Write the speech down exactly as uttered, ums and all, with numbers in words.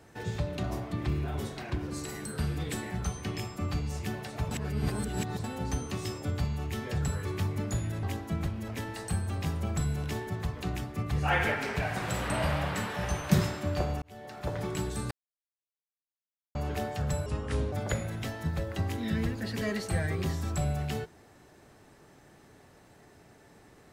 I can't do that. Yeah, ito siya guys.